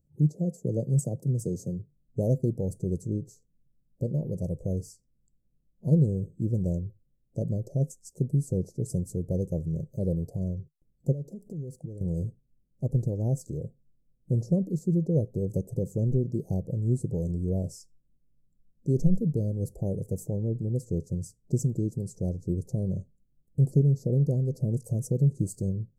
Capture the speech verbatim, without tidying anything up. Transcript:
WeChat's relentless optimization radically bolstered its reach, but not without a price. I knew, even then, that my texts could be searched or censored by the government at any time. But I took the risk willingly, up until last year, when Trump issued a directive that could have rendered the app unusable in the U S. The attempted ban was part of the former administration's disengagement strategy with China, including shutting down the Chinese consulate in Houston